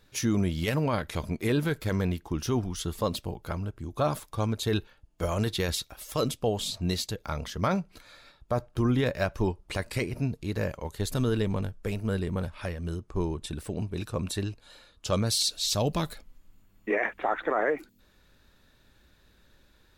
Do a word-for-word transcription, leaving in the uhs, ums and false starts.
tyvende januar klokken elleve kan man i Kulturhuset Fredensborg Gamle Biograf komme til Børnejazz Fredensborgs næste arrangement. Badulja er på plakaten. Et af orkestermedlemmerne, bandmedlemmerne, har jeg med på telefon. Velkommen til, Thomas Saubak. Ja, tak skal du have.